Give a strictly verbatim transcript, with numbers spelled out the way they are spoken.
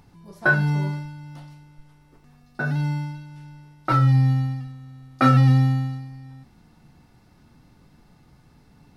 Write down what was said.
Och sen så